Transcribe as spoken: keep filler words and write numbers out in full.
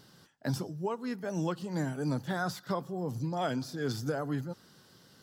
And so what we've been looking at in the past couple of months is that we've been